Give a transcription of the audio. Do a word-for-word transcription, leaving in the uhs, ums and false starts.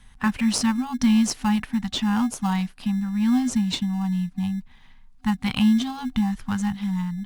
After several days' fight for the child's life came the realization one evening that the angel of death was at hand.